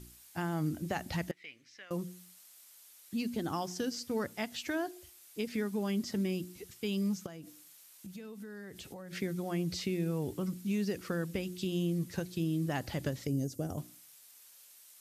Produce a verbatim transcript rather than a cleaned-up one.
um, that type of thing. So you can also store extra if you're going to make things like yogurt, or if you're going to use it for baking, cooking, that type of thing as well.